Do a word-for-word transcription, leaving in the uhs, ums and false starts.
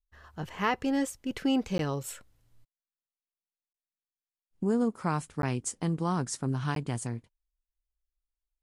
of happiness between tales. Willow Croft writes and blogs from the high desert.